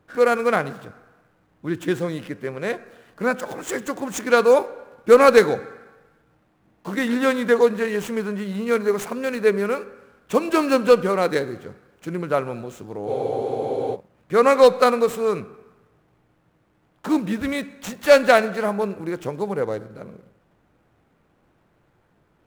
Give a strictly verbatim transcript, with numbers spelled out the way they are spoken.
특별한 건 아니죠. 우리 죄성이 있기 때문에. 그러나 조금씩 조금씩이라도 변화되고, 그게 일 년이 되고 이제 예수 믿은지 이 년이 되고 삼 년이 되면은 점점 점점 변화돼야 되죠. 주님을 닮은 모습으로. 변화가 없다는 것은 그 믿음이 진짜인지 아닌지를 한번 우리가 점검을 해봐야 된다는 거예요.